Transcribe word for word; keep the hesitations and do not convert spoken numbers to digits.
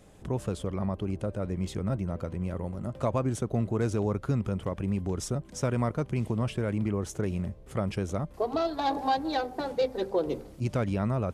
profesor la maturitate a demisionat din Academia Română, capabil să concureze oricând pentru a primi bursă, s-a remarcat prin cunoașterea limbilor străine, franceza, italiana,